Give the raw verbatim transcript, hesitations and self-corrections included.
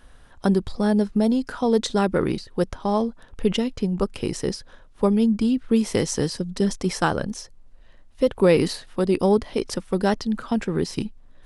on the plan of many college libraries with tall, projecting bookcases forming deep recesses of dusty silence, fit graves for the old hates of forgotten controversy,